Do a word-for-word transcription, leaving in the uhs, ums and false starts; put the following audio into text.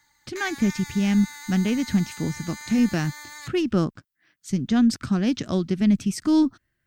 to nine thirty p m Monday the twenty-fourth of October. Pre-book. St John's College, Old Divinity School,